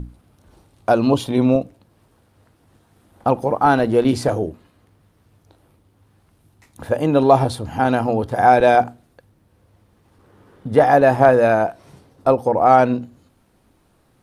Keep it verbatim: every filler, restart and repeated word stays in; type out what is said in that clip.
المسلم القرآن جليسه، فإن الله سبحانه وتعالى جعل هذا القرآن